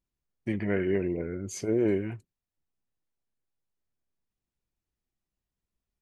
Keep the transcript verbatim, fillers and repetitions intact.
Increíble, sí.